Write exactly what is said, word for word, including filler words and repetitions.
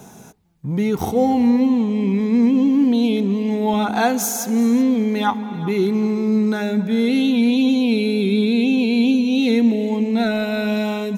بخم وأسمع بالنبي منادى